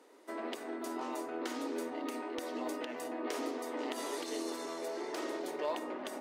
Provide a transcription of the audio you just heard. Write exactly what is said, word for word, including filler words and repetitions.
uh, I mean it's not right. Stop